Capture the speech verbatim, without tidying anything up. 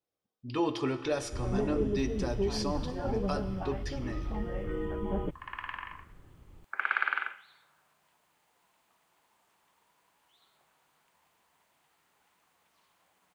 D'autres le classent comme un homme d'État du centre, mais pas doctrinaire.